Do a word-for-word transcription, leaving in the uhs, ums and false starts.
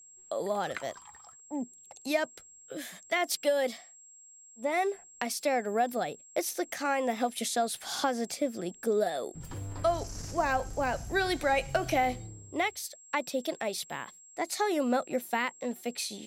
A lot of it. Yep, that's good. Then I stare at a red light. It's the kind that helps your cells positively glow. Oh, wow, wow, really bright, okay. Next, I take an ice bath. That's how you melt your fat and fix